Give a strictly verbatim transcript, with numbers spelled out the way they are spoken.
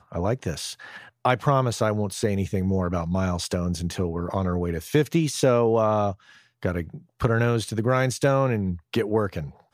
I like this. I promise I won't say anything more about milestones until we're on our way to fifty. So uh, got to put our nose to the grindstone and get working.